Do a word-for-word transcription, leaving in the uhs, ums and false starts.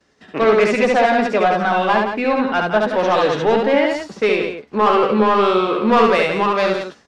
Però el que sí que sabem és que vas anar al Lactium, et vas posar les botes... Sí, molt, molt, molt bé, molt bé.